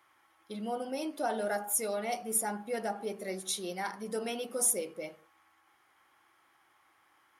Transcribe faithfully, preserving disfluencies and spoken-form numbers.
Il monumento all'Orazione di San Pio da Pietrelcina di Domenico Sepe.